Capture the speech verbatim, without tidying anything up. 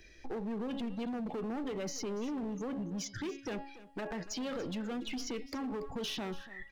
au bureau du démembrement de la C E N I au niveau du district à partir du vingt-huit septembre prochain.